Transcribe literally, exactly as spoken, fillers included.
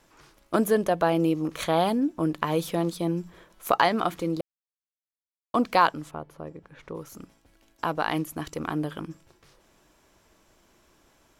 und sind dabei neben Krähen und Eichhörnchen vor allem auf den und Gartenfahrzeuge gestoßen, aber eins nach dem anderen.